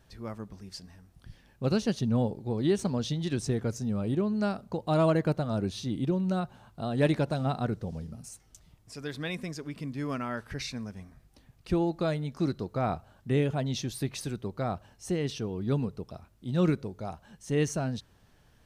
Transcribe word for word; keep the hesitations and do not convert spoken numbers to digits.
私たちのこうイエス様を信じる生活にはいろんなこう現れ方があるし、いろんなやり方があると思います。So there's many things that we can do in our Christian living. 教会に来るとか、礼拝に出席するとか、聖書を読むとか、祈るとか、生産